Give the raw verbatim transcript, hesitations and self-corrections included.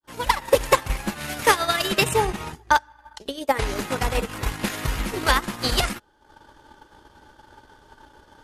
ほらできた。かわいいでしょ。あ、リーダーに怒られるか。まあいいや。